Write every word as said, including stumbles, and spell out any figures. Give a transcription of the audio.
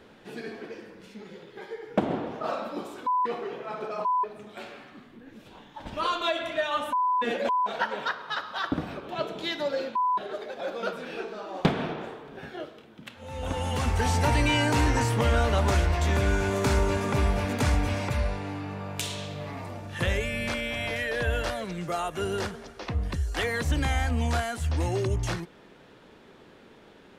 Arbuz k***a. Mama i Kleos. Podkiнули. There's nothing in this world I wouldn't do. Hey, brother, there's an endless road to